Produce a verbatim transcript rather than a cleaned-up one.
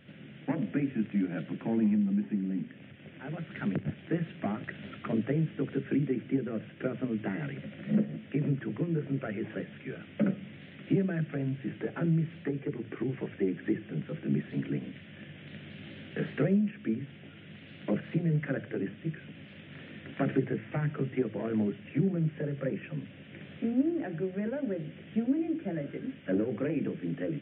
What basis do you have for calling him the missing link? I was coming. This box contains Doctor Friedrich Theodor's personal diary, given to Gunderson by his rescuer. Here, my friends, is the unmistakable proof of the existence of the missing link. A strange piece of simian characteristics, but with the faculty of almost human cerebration. You mean a gorilla with human intelligence? A low grade of intelligence.